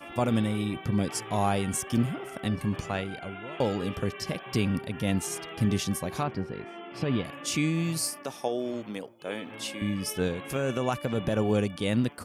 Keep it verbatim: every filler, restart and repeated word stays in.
Vitamin E promotes eye and skin health and can play a role in protecting against conditions like heart disease. So yeah, choose the whole milk. Don't choose the, for the lack of a better word again, the